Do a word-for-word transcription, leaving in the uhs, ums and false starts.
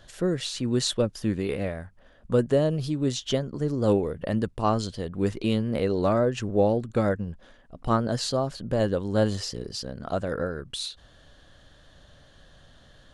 First he was swept through the air, but then he was gently lowered and deposited within a large walled garden upon a soft bed of lettuces and other herbs.